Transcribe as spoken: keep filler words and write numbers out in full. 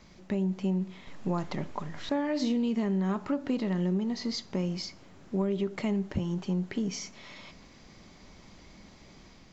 painting watercolors. First, you need an appropriate and luminous space where you can paint in peace.